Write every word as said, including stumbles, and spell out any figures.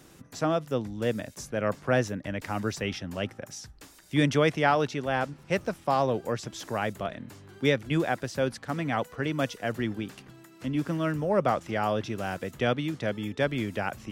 some of the limits that are present in a conversation like this. If you enjoy Theology Lab, hit the follow or subscribe button. We have new episodes coming out pretty much every week. And you can learn more about Theology Lab at w w w dot